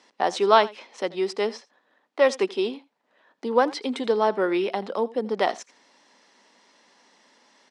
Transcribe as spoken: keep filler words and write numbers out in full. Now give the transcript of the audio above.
"As you like," said Eustace. "There's the key." They went into the library and opened the desk.